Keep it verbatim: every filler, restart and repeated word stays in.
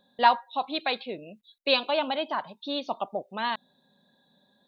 แล้วพอพี่ไปถึงเตียงก็ยังไม่ได้จัดให้พี่สกปรกมาก